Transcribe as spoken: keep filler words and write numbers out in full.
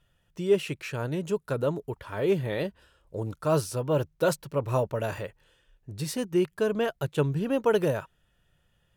वित्तीय शिक्षा ने जो कदम उठाए हैं उनका ज़बरदस्त प्रभाव पड़ा है जिसे देख कर मैं अचंभे में पड़ गया।